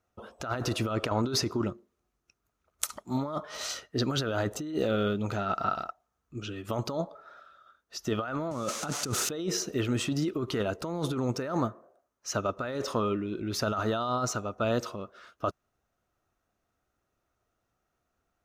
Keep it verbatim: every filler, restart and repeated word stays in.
t'arrêtes et tu vas à quarante-deux, c'est cool. Moi, moi j'avais arrêté, euh, donc à, à, j'avais vingt ans, c'était vraiment euh, act of faith, et je me suis dit, ok, la tendance de long terme, ça va pas être euh, le, le salariat, ça va pas être, enfin, euh,